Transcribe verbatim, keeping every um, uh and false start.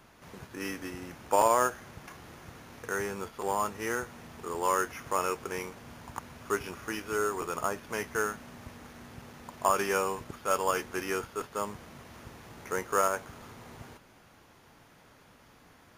See the bar area in the salon here with a large front opening fridge and freezer with an ice maker, audio, satellite video system, drink racks,